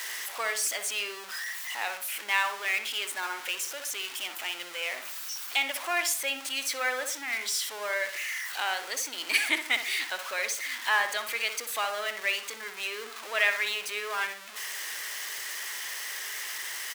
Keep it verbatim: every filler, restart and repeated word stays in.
Of course, as you have now learned, he is not on Facebook, so you can't find him there. And of course, thank you to our listeners for uh, listening, of course. Uh, don't forget to follow and rate and review whatever you do on